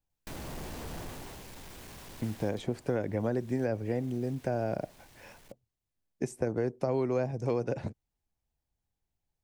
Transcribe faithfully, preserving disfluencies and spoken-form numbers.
انت شفت جمال الدين الافغاني اللي انت استبعدت اول واحد هو ده.